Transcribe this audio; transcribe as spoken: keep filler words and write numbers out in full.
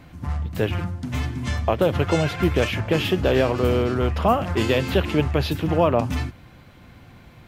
Putain, je... Attends, il faudrait qu'on m'explique. Je suis caché derrière le, le train et il y a un tir qui vient de passer tout droit là.